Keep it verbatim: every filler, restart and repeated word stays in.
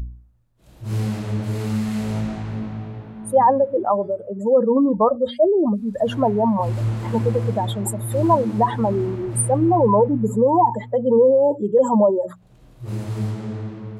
في عندك الاخضر اللي هو الرومي برضو حلو وما بيبقاش مليان ميه. احنا كده كده عشان صفينا اللحمه من السمنه والمواد الدهنيه هتحتاج ان هي يجي لها ميه.